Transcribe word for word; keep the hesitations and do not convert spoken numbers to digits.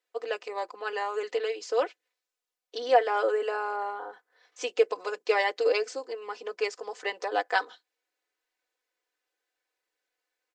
la que va como al lado del televisor y al lado de la... Sí, que, que vaya tu exo, que me imagino que es como frente a la cama.